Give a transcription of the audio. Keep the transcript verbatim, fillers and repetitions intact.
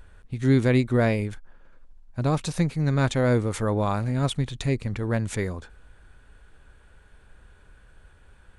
He grew very grave, and after thinking the matter over for a while, he asked me to take him to Renfield.